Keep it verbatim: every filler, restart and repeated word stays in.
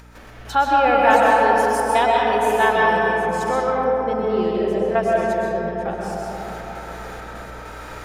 Javier Vazquez's Japanese family has historically been viewed as aggressors within the trust.